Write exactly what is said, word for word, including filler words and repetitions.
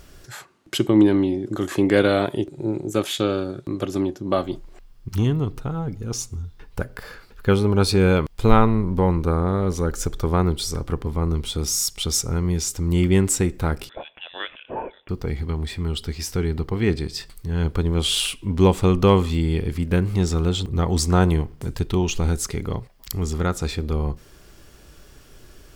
Przypomina mi Goldfingera i zawsze bardzo mnie to bawi. Nie no tak, jasne. Tak. W każdym razie plan Bonda zaakceptowany czy zaaprobowany przez, przez M jest mniej więcej taki. Tutaj chyba musimy już tę historię dopowiedzieć, ponieważ Blofeldowi ewidentnie zależy na uznaniu tytułu szlacheckiego. Zwraca się do